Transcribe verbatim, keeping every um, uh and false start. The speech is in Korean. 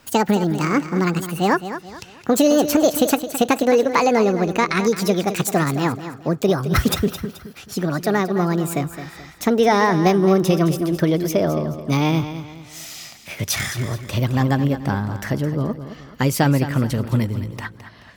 제가 보내드립니다. 엄마랑 같이 드세요. 공칠일님, 천디 세탁, 세탁기 돌리고 빨래 넣으려고 보니까 아기 기저귀가 같이 돌아갔네요. 옷들이 엉망이랍니다. 이걸 어쩌나 하고 멍하니 있어요. 천디가 멘붕은 제 정신 좀 돌려주세요. 네, 그거 참 뭐 대박 난감이겠다. 어떡하죠 이거. 아이스 아메리카노 제가 보내드립니다.